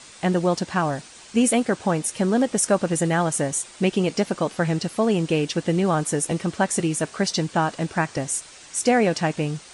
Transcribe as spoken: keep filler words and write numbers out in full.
and the will to power. These anchor points can limit the scope of his analysis, making it difficult for him to fully engage with the nuances and complexities of Christian thought and practice. Stereotyping.